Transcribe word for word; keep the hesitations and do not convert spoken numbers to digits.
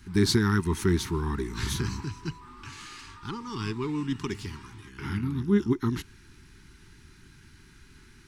They say I have a face for audio. So. I don't know. Where would we put a camera in here? I don't know. We, we, I'm